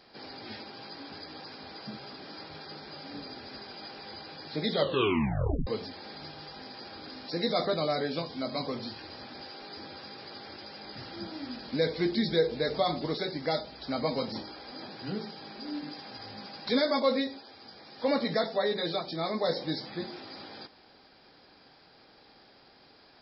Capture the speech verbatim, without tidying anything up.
Ce qui t'a fait, ce qui t'a fait dans la région, tu n'as pas encore dit. Les fœtus des, des femmes, grossesse, tu gardes, tu n'as pas encore dit. Hmm? Tu n'as pas encore dit. Comment tu gardes le foyer des gens, tu n'as même pas expliqué.